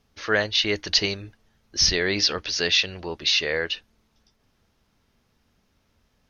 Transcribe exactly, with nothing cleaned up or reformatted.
To differentiate the team, the series or position will be shared.